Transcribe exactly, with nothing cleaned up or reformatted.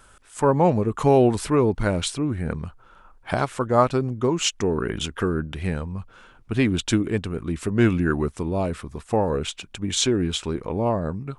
For a moment a cold thrill passed through him. Half-forgotten ghost stories occurred to him, but he was too intimately familiar with the life of the forest to be seriously alarmed.